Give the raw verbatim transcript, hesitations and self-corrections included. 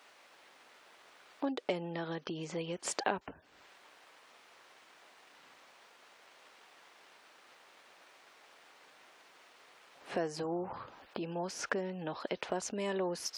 und ändere diese jetzt ab. Versuch, die Muskeln noch etwas mehr loszulassen.